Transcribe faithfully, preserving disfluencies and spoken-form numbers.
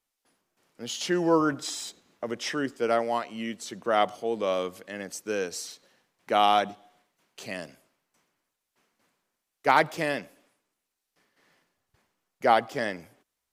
There's two words of a truth that I want you to grab hold of, and it's this: God can. God can. God can.